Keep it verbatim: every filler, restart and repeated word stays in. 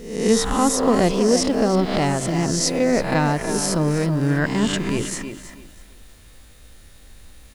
It is possible that he was developed as an atmospheric god with solar and lunar attributes.